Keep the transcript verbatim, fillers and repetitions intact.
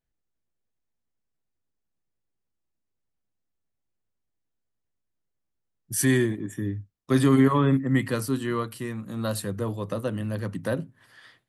Sí, sí. Pues yo vivo, en, en mi caso, yo vivo aquí en, en la ciudad de Bogotá, también la capital.